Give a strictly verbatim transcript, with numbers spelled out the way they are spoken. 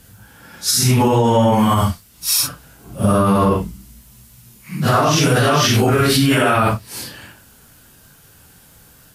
symbolom uh, ďalších a ďalších obetí a